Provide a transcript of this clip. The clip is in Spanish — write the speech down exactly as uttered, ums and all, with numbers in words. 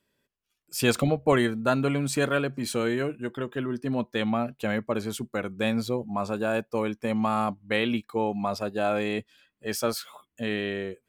Si es como por ir dándole un cierre al episodio, yo creo que el último tema que a mí me parece súper denso, más allá de todo el tema bélico, más allá de esas eh,